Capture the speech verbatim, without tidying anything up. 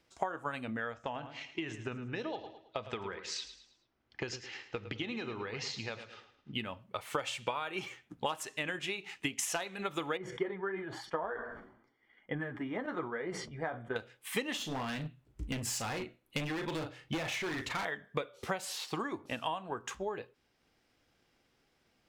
part of running a marathon is the middle of the race. Because the beginning of the race, you have, you know, a fresh body, lots of energy, the excitement of the race getting ready to start. And then at the end of the race, you have the finish line in sight, and you're able to, yeah, sure, you're tired, but press through and onward toward it.